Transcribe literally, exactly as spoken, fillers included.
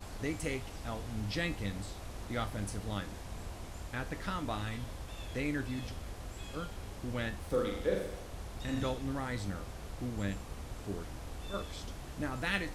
they take Elgton Jenkins, the offensive lineman. At the combine, they interviewed Jordan, who went thirty-fifth, and Dalton Risner, who went forty-first. Now that is